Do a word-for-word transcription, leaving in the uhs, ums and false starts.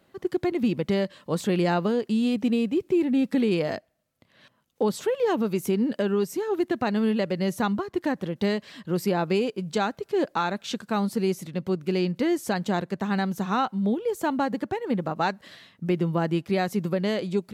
අධික පැනවීමට ඕස්ට්‍රේලියාව ඊයේ දිනේදී තීරණය කළේය. ඕස්ට්‍රේලියාව විසින් රුසියාව වෙත පනවනු ලැබෙන සම්බාධක අතරට රුසියාවේ ජාතික ආරක්ෂක කවුන්සිලයේ සිටින පුද්ගලයින්ට සංචාරක තහනම් සහ මූල්‍ය සම්බාධක පැනවෙන බවත් බෙදුම්වාදී ක්‍රියා සිදුවන යුක්‍රේන